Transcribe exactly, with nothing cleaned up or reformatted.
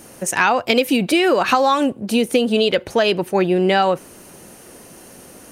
this out? And if you do, how long do you think you need to play before you know if